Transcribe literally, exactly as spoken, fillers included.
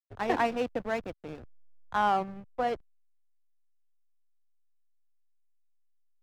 I, I hate to break it to you. Um, but